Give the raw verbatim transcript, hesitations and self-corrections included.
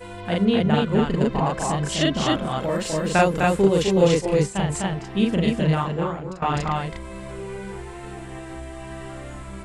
I need not go to the box and should not, of course, without the foolish boy's consent, even if not worried.